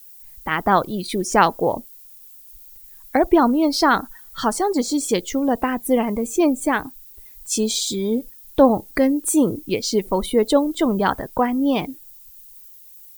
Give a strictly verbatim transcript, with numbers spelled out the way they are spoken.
达到艺术效果。而表面上好像只是写出了大自然的现象，其实动跟静也是佛学中重要的观念。